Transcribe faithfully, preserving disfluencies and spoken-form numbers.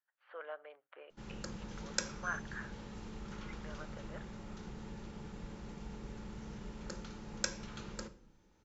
solamente el tipo de marca. ¿Sí me hago entender?